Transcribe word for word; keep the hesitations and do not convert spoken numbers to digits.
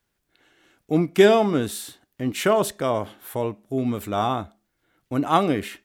Om Kirmes en kjørskar folk brume flare, og Angisch